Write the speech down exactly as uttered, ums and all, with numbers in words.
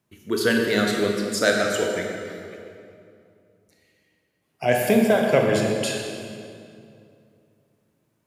Was there anything else you wanted to say about swapping? I think that covers it.